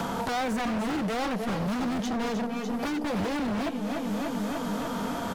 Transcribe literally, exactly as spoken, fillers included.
Após a mãe dela, Fernanda Montenegro, concorreu, né?